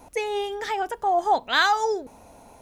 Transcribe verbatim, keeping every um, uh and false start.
จริงใครเขาจะโกหกเล่า